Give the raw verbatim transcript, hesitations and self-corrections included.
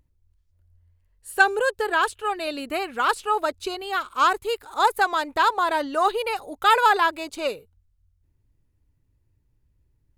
સમૃદ્ધ રાષ્ટ્રોને લીધે રાષ્ટ્રો વચ્ચેની આ આર્થિક અસમાનતા મારા લોહીને ઉકાળવા લાગે છે.